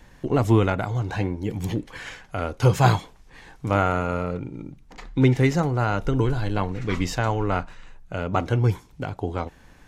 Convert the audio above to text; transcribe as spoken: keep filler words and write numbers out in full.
cũng là vừa là đã hoàn thành nhiệm vụ uh, thở phào. Và mình thấy rằng là tương đối là hài lòng đấy, bởi vì sao là uh, bản thân mình đã cố gắng